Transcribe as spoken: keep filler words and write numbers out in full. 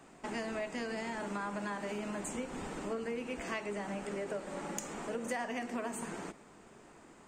घर में बैठे हुए हैं और माँ बना रही है मछली, बोल रही है कि खा के जाने के लिए, तो रुक जा रहे हैं थोड़ा सा।